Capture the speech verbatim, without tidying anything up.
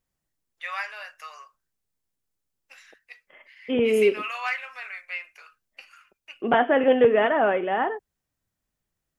Yo bailo de todo. Y si no ¿Y lo bailo, me lo invento. vas a algún lugar a bailar?